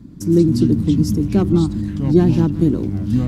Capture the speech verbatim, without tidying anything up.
linked to the Kogi State Governor, Yahya Bello.